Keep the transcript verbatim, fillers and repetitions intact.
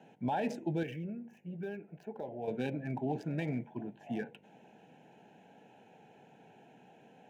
Mais, Auberginen, Zwiebeln und Zuckerrohr werden in großen Mengen produziert.